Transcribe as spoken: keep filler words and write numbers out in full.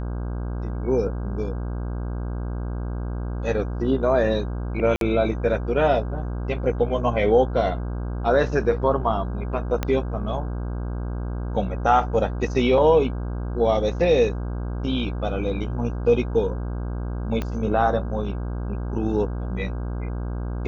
sin duda, sin duda. Pero sí, ¿no? Es, la, la literatura, ¿no? Siempre como nos evoca, a veces de forma muy fantasiosa, ¿no? Con metáforas, qué sé yo, y- o a veces sí, paralelismos históricos muy similares, muy, muy crudos también, que,